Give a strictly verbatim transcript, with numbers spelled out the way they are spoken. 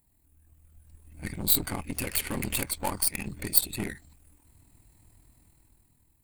I can also copy text from the text box and paste it here.